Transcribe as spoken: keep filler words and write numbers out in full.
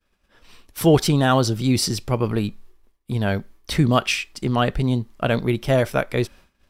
fourteen hours of use is probably, you know, too much in my opinion. I don't really care if that goes